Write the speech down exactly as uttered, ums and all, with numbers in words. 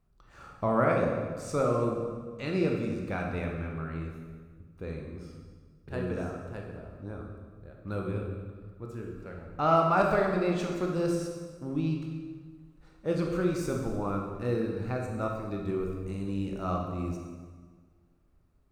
All right. So any of these goddamn memory things. Type is, it out. Type it out. Yeah. Yeah. No good. What's your third one? Uh, my third recommendation for this week is a pretty simple one. It has nothing to do with any of these